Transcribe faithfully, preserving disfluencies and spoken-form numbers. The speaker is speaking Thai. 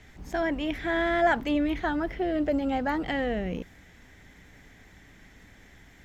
สวัสดีค่ะหลับดีไหมคะเมื่อคืนเป็นยังไงบ้างเอ่ย